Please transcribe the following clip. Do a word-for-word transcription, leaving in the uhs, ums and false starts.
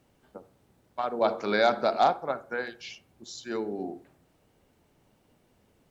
para o atleta através do seu